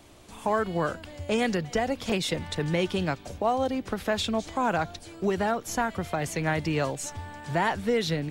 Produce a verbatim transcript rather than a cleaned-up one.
hard work, and a dedication to making a quality professional product without sacrificing ideals. That vision